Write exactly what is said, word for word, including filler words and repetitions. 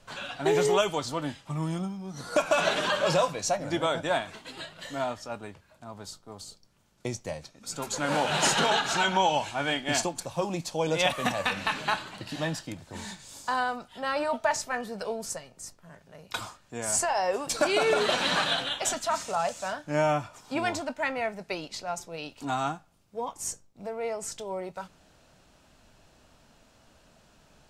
And then just the low voices, wasn't he? That was Elvis, sang it. Do both, yeah. Well, sadly, Elvis, of course, is dead. It stalks no more. Stalks no more, I think, yeah. He stalks the holy toilet yeah. up in heaven. The men's cubicles. Um, now, you're best friends with All Saints, apparently. Yeah. So, you... It's a tough life, huh? Yeah. You oh. went to the premiere of The Beach last week. Uh-huh. What's the real story behind...